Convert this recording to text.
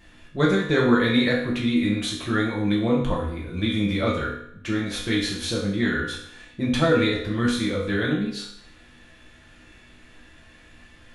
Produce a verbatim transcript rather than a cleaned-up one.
Whether there were any equity in securing only one party and leaving the other, during the space of seven years, entirely at the mercy of their enemies?